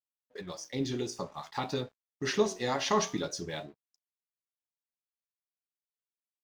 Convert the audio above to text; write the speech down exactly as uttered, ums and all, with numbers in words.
in Los Angeles verbracht hatte, beschloss er, Schauspieler zu werden.